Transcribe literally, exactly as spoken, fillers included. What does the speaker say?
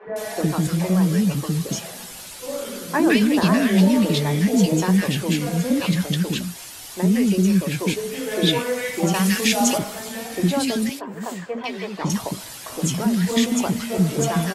就造成另外一个风险。而有一个案例是男性进行手术经常成手术，男性进行手术就是加输输管，只需要在三百天内以后，口腔输管加。